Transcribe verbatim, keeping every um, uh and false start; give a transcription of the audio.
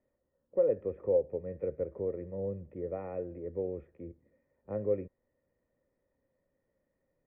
Qual è il tuo scopo mentre percorri monti e valli e boschi, angoli